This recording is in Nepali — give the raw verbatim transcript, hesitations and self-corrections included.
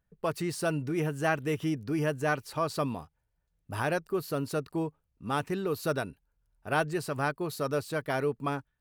पछि सन् दुई हजारदेखि दुई हजार छसम्म भारतको संसदको माथिल्लो सदन, राज्य सभाको सदस्यका रूपमा